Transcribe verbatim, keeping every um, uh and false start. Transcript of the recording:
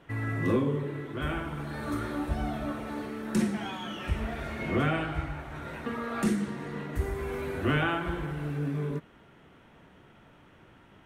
Look round, round, round.